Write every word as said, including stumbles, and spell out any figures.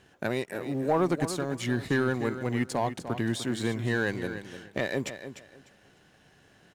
I mean, what are the concerns you're hearing when, when you talk to producers in here and, and, and, and